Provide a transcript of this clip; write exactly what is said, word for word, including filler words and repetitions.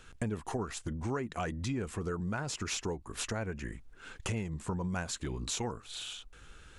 And of course, the great idea for their masterstroke of strategy came from a masculine source.